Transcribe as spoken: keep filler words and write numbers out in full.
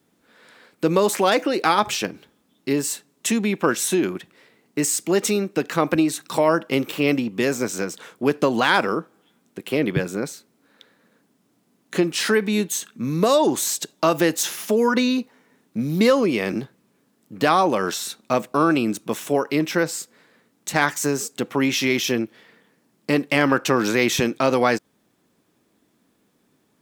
The most likely option is to be pursued is splitting the company's card and candy businesses, with the latter, the candy business, contributes most of its forty million dollars of earnings before interest, taxes, depreciation, and amortization, otherwise